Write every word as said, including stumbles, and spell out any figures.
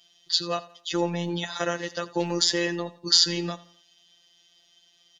器、表面に貼られたゴム製の薄い膜